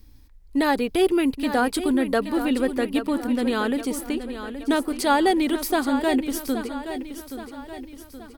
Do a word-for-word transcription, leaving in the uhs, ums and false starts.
నా రిటైర్మెంట్కి దాచుకున్న డబ్బు విలువ తగ్గిపోతుందని ఆలోచిస్తే నాకు చాలా నిరుత్సాహంగా అనిపిస్తుంది.